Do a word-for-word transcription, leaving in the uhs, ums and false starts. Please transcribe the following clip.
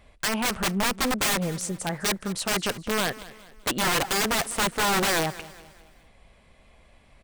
I have heard nothing about him since I heard from Sergeant Blunt that you had all got safely away after